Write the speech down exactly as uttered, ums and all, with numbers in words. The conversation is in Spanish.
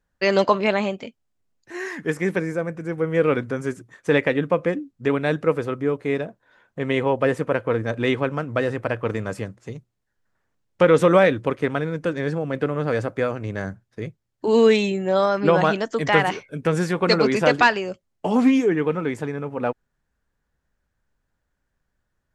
Porque no confío en la gente. Es que precisamente ese fue mi error. Entonces se le cayó el papel, de buena el profesor vio que era, y me dijo, váyase para coordinación. Le dijo al man, váyase para coordinación, ¿sí? Pero solo a él, porque el man en, ento- en ese momento no nos había sapeado ni nada, ¿sí? Uy, no, me Lo ma- imagino tu cara. entonces, entonces yo cuando Te lo vi pusiste salir, pálido. obvio, yo cuando lo vi saliendo por la